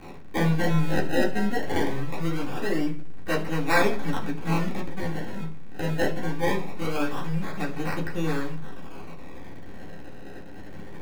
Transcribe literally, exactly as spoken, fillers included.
and then the S and the N, we will see that the right has become a feminine, and that the voice variety has disappeared.